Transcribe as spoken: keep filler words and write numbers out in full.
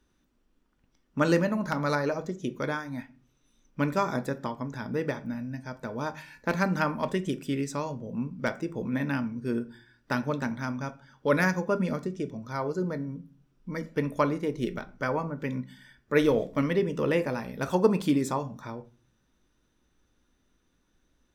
มันเลยไม่ต้องทำอะไรแล้ว Objective ก็ได้ไงมันก็อาจจะตอบคำถามได้แบบนั้นนะครับแต่ว่าถ้าท่านทำ Objective Key Result ของผมแบบที่ผมแนะนำคือต่างคนต่างทำครับหัวหน้าเขาก็มี Objective ของเขาซึ่งเป็นไม่เป็น qualitative อะแปลว่ามันเป็นประโยคมันไม่ได้มีตัวเลขอะไรแล้วเขาก็มี Key Result ของเขา